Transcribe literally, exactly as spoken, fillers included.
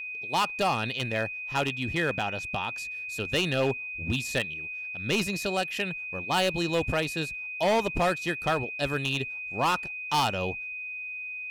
Locked On in their How Did You Hear About Us box, so they know we sent you. Amazing selection, reliably low prices, all the parts your car will ever need. rock auto